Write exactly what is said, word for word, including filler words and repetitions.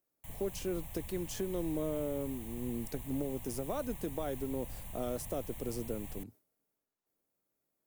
Хоче таким чином, так би мовити, завадити Байдену стати президентом?